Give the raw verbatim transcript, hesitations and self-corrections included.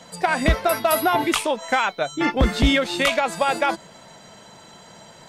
Carreta das naves socata, onde eu chego as vagabundas.